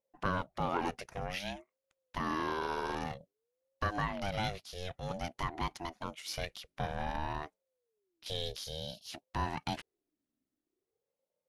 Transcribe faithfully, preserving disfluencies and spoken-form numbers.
par rapport à la technologie, t'as pas mal d'élèves qui ont des tablettes maintenant, tu sais, qui peuvent, qui, qui, qui peuvent